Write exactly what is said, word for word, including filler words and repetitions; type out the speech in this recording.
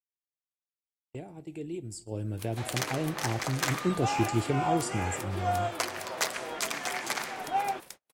Derartige Lebensräume werden von allen Arten in unterschiedlichem Ausmaß angenommen.